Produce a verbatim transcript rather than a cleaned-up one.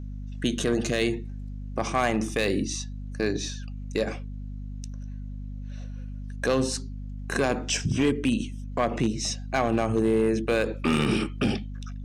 Be Killing K behind FaZe, cause yeah, Ghost got trippy R Ps. I don't know who it is, but